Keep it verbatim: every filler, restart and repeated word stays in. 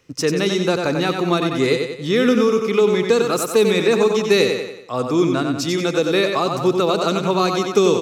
ಚೆನ್ನೈಯಿಂದ ಕನ್ಯಾಕುಮಾರಿಗೆ ಏಳುನೂರು ಕಿಲೋಮೀಟರ್ ರಸ್ತೆ ಮೇಲೆ ಹೋಗಿದ್ದೆ. ಅದು ನನ್ ಜೀವನದಲ್ಲೇ ಅದ್ಭುತವಾದ ಅನುಭವ ಆಗಿತ್ತು.